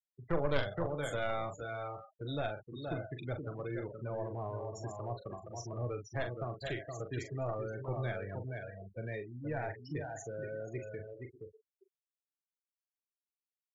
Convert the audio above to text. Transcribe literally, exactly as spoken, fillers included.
På det, på det. Så, det lät mycket bättre än vad det gjort några av de här sista matcherna. Alltså man hörde ett helt annat tryck. Så att just den här koordineringen, den är jäkligt, riktigt, riktigt.